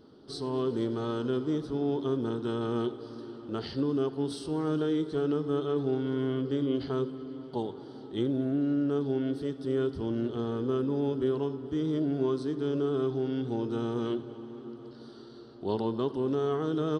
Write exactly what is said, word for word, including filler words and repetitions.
ما لبثوا أمدا نحن نقص عليك نبأهم بالحق إنهم فتية آمنوا بربهم وزدناهم هدى وربطنا على